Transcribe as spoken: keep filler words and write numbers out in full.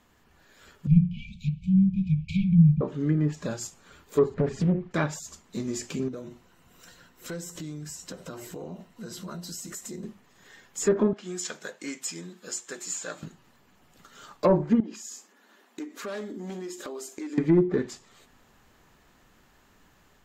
Of ministers for specific tasks in his kingdom. First Kings chapter four, verse one to sixteen. Second Kings chapter eighteen, verse thirty-seven. Of these, a prime minister was elevated